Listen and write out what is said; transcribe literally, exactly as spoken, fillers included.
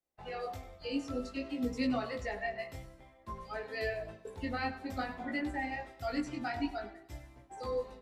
यही सोच के कि मुझे नॉलेज ज़्यादा है, और उसके बाद फिर कॉन्फिडेंस आया, नॉलेज के बाद ही कॉन्फिडेंस। तो